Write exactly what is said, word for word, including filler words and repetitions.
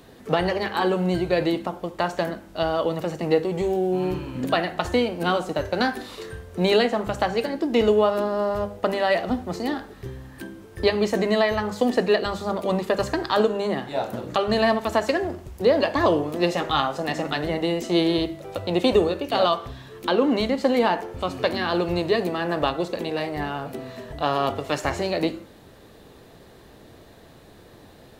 Banyaknya alumni juga di fakultas dan uh, universitas yang dia tuju, hmm. itu banyak pasti ngaruh sih, karena nilai sama prestasi kan itu di luar penilaian, apa? Maksudnya yang bisa dinilai langsung, bisa dilihat langsung sama universitas kan alumninya. Ya, kalau nilai sama prestasi kan dia nggak tahu di S M A, misalnya S M A-nya di si individu, tapi ya. Kalau alumni dia bisa lihat prospeknya alumni dia gimana, bagus nggak nilainya, uh, prestasi nggak di